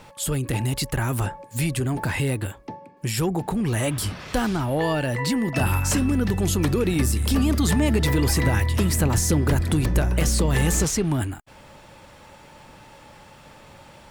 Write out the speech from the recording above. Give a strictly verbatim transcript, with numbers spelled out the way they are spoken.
Sua internet trava, vídeo não carrega, jogo com lag. Tá na hora de mudar. Semana do Consumidor Easy, quinhentos mega de velocidade, instalação gratuita. É só essa semana.